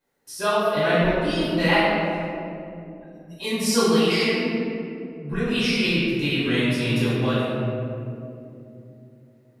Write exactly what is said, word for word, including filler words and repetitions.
itself, and I believe that insulation really shaped Dave Ramsey into what